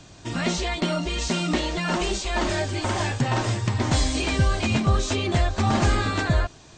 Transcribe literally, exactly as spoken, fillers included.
Maisha ni ubishi, mina bisha na zisaka.